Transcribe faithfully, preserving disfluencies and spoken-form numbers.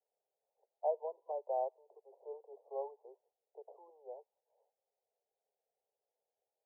I want my garden to be filled with roses, petunias,